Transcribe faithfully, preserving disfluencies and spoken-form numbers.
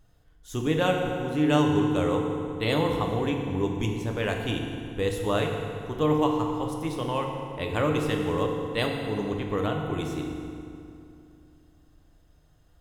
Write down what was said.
ছুবেদাৰ তুকোজী ৰাও হোলকাৰক তেওঁৰ সামৰিক মুৰব্বী হিচাপে ৰাখি পেশ্বৱাই সোতৰশ সাতষষ্ঠি চনৰ এঘাৰ ডিচেম্বৰত তেওঁক অনুমতি প্ৰদান কৰিছিল।